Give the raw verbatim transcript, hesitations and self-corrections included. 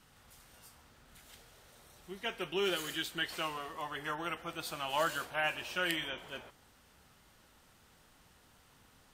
We've got the blue that we just mixed over over here. We're going to put this on a larger pad to show you that, that